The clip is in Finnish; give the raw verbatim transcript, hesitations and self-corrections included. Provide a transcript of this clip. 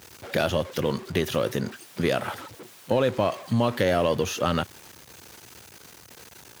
hyökkäysottelun Detroitin vieraana. Olipa makea aloitus N